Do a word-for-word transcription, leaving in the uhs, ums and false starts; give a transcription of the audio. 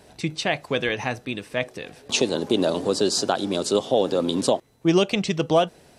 to check whether it has been effective. 确诊的病人或者是打疫苗之后的民众 We look into the blood